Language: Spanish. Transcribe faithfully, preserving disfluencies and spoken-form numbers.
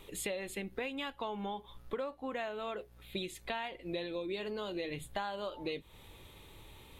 Se desempeña como Procurador Fiscal del Gobierno del Estado de